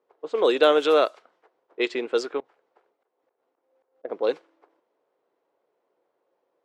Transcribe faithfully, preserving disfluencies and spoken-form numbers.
What's the melee damage of that? eighteen physical. I complain.